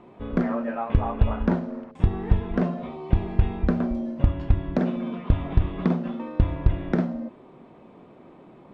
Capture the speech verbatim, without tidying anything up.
เดี๋ยวเดี๋ยวลองซ้อมก่อน